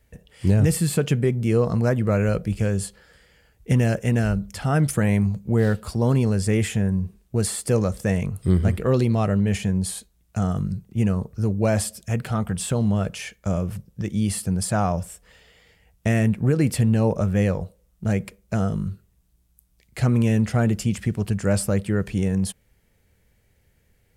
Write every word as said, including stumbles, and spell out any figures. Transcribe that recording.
Yeah. And this is such a big deal. I'm glad you brought it up because in a in a time frame where colonialization was still a thing, mm-hmm. like early modern missions, um, you know, the West had conquered so much of the East and the South, and really to no avail. Like um, coming in, trying to teach people to dress like Europeans.